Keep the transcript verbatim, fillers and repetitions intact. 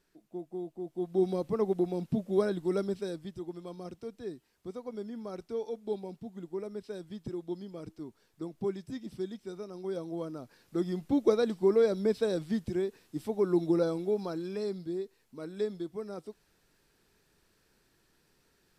ko ko ko ko boma pona ko boma mpuku wana likola mesa ya vitre ko mema marteau te poto ko memi marteau o boma mpuku likola mesa ya vitre o bomi marteau donc politique Félix aza nango yango wana donc mpuku aza likolo ya mesa ya vitre il faut ko longola yango malembe malembe pona